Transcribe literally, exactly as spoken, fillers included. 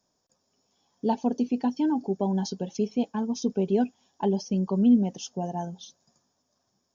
La fortificación ocupa una superficie algo superior a los cinco mil metros cuadrados.